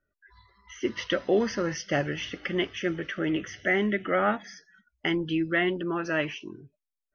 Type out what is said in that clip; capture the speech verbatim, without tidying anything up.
Sipster also established a connection between expander graphs and de-randomization.